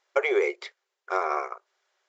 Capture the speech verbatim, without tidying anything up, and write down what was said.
evaluate uh,